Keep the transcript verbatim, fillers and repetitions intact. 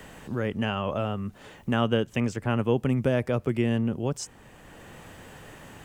right now. Um, now that things are kind of opening back up again, what's